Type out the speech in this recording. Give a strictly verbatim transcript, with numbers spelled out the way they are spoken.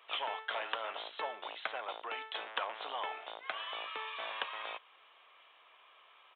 Clark, I learn a song, we celebrate and dance along.